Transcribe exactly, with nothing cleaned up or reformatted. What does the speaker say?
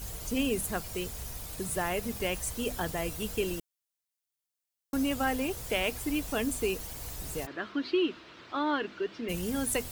مجھے اس ہفتے زائد ٹیکس کی ادائیگی کے لیے ہونے والے ٹیکس ریفنڈ سے زیادہ خوشی اور کچھ نہیں ہو سکتی۔